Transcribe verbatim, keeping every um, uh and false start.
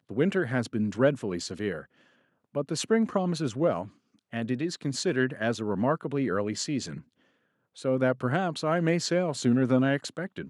The winter has been dreadfully severe, but the spring promises well, and it is considered as a remarkably early season, so that perhaps I may sail sooner than I expected.